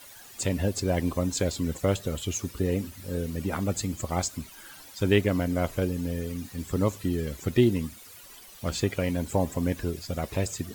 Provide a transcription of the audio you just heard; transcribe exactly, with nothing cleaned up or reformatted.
tage en halv tallerken grøntsager som det første, og så supplere ind øh, med de andre ting for resten. Så lægger man i hvert fald en, en, en fornuftig øh, fordeling, og sikrer en eller anden form for mæthed, så der er plads til